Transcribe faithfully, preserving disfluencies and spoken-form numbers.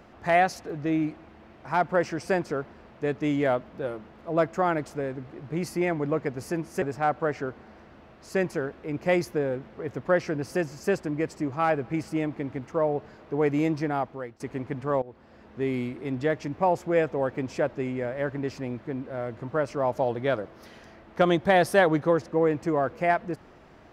past the high pressure sensor that the, uh, the electronics, the, the P C M would look at the this high pressure sensor in case the, if the pressure in the system gets too high, the P C M can control the way the engine operates. It can control the injection pulse width, or it can shut the uh, air conditioning con, uh, compressor off altogether. Coming past that, we of course go into our cap. This